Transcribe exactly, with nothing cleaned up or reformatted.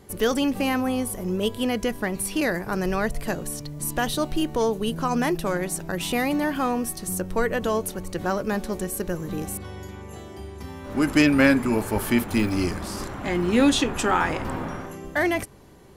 building families and making a difference here on the North Coast. Special people we call mentors are sharing their homes to support adults with developmental disabilities. We've been mentor for fifteen years. And you should try it. Earn